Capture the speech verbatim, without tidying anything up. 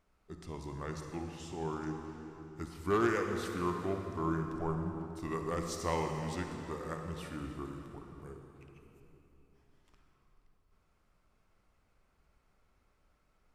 It tells a nice little story. It's very atmospherical, very important to that, that style of music. The atmosphere is very important, right?